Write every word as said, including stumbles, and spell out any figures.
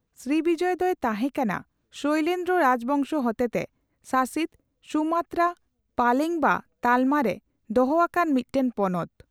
ᱥᱨᱤᱵᱤᱡᱚᱭ ᱫᱚᱭ ᱛᱟᱸᱦᱮ ᱠᱟᱱᱟ ᱥᱚᱭᱞᱮᱱᱫᱨᱚ ᱨᱟᱡᱽᱵᱚᱝᱥᱚ ᱦᱚᱛᱮᱛᱮ ᱥᱟᱥᱤᱛ ᱥᱩᱢᱟᱛᱨᱟ ᱯᱟᱞᱮᱝᱵᱟ ᱛᱟᱞᱢᱟ ᱨᱮ ᱫᱚᱦᱚ ᱟᱠᱟᱱ ᱢᱤᱫᱴᱟᱝ ᱯᱚᱱᱚᱛ ᱾